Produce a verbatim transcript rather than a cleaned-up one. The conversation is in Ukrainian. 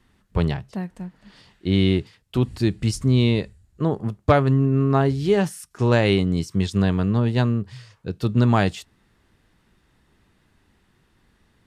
понять. Так, так. І тут пісні, ну, певна є склеєність між ними, але я тут немає